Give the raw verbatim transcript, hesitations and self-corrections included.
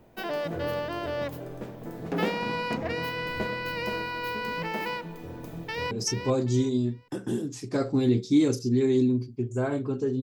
Você pode ficar com ele aqui, auxilia ele no que precisar, enquanto a gente